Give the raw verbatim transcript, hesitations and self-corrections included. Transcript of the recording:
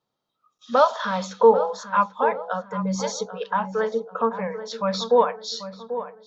Both high schools are part of the Mississippi Athletic Conference for sports.